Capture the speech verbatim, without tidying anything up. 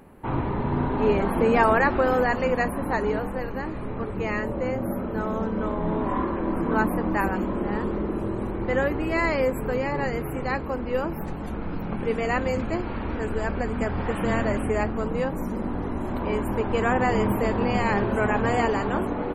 Y, este, y ahora puedo darle gracias a Dios, ¿verdad? Porque antes no, no, no aceptaba, ¿verdad? Pero hoy día estoy agradecida con Dios. Primeramente, les voy a platicar porque estoy agradecida con Dios. Este, quiero agradecerle al programa de Al-Anon,